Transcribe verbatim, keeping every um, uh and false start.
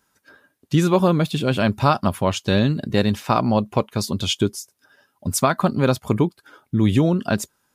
Diese Woche möchte ich euch einen Partner vorstellen, der den Farbenhaut-Podcast unterstützt. Und zwar konnten wir das Produkt Lujon als